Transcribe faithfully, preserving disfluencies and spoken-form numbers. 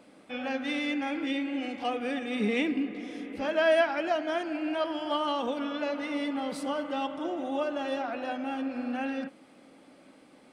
الذين من قبلهم فليعلمن الله الذين صدقوا وليعلمن